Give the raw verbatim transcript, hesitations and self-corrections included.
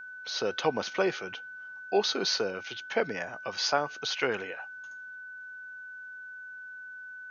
Sir Thomas Playford also served as Premier of South Australia.